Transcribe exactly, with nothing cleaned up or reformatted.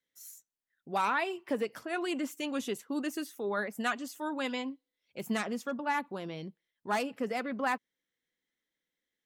Why? Because it clearly distinguishes who this is for. It's not just for women. It's not just for Black women, right? Because every Black